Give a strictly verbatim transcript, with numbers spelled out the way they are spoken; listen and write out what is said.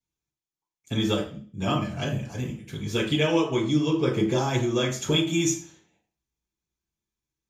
And he's like, "No, man, I didn't, I didn't eat your Twinkies." He's like, "You know what? Well, you look like a guy who likes Twinkies."